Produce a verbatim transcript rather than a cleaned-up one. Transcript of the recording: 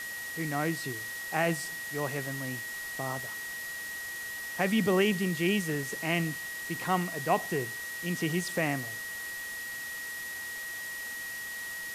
who knows you as your heavenly Father? Have you believed in Jesus and become adopted into his family?